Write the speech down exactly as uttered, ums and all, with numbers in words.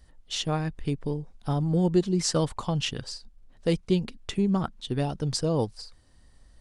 Shy people are morbidly self-conscious. They think too much about themselves.